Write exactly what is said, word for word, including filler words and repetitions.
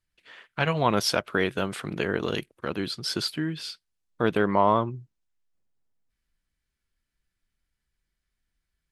I don't want to separate them from their like brothers and sisters or their mom.